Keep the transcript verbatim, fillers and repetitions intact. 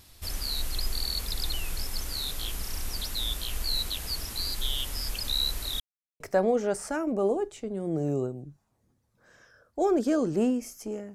К тому же сам был очень унылым. Он ел листья